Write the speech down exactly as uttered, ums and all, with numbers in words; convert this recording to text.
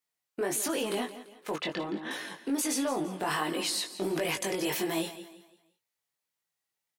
Men så är det, fortsatte hon. missus Long var här nyss. Hon berättade det för mig.